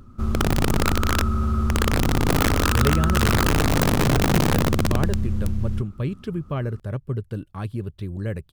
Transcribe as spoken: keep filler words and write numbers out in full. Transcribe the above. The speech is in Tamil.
நிலையான வகுப்பு, பாடத்திட்டம் மற்றும் பயிற்றுவிப்பாளர் தரப்படுத்தல் ஆகியவற்றை உள்ளடக்கி